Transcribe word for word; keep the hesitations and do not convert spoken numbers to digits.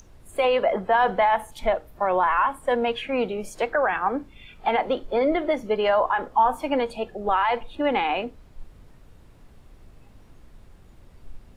save the best tip for last, so make sure you do stick around. And at the end of this video, I'm also going to take live Q and A.